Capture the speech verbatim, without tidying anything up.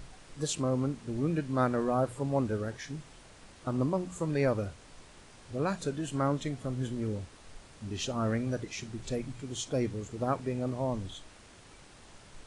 At this moment the wounded man arrived from one direction, and the monk from the other, the latter dismounting from his mule, and desiring that it should be taken to the stables without being unharnessed.